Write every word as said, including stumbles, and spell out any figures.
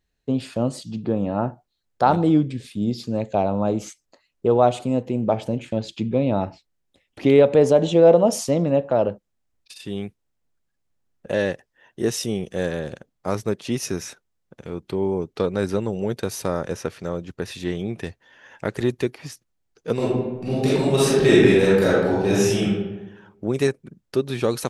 tem chance de ganhar. Tá É, meio difícil, né, cara? Mas eu acho que ainda tem bastante chance de ganhar. Porque apesar de chegaram na semi, né, cara? sim. É, e assim, é, as notícias, eu tô, tô analisando muito essa, essa final de P S G e Inter. Acredito que eu não, não tem como você prever, né, cara? Porque assim, o Inter, todos os jogos tá